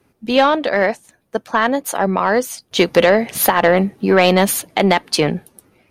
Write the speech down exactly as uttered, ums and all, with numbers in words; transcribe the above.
Beyond Earth, the planets are Mars, Jupiter, Saturn, Uranus, and Neptune.